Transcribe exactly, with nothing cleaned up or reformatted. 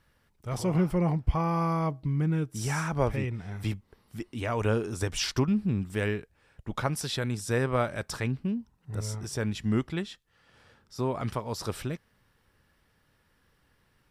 Da hast du auf jeden Fall noch ein paar Minutes ja, aber Pain. Wie, wie, wie, ja, oder selbst Stunden, weil du kannst dich ja nicht selber ertränken. Das ja. ist ja nicht möglich. So einfach aus Reflex.